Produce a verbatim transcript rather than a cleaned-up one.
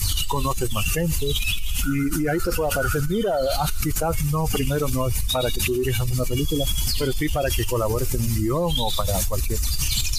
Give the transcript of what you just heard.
conoces más gente y, y ahí te puede aparecer, mira, quizás no, primero no es para que tú dirijas una película, pero sí para que colabores en un guión o para cualquier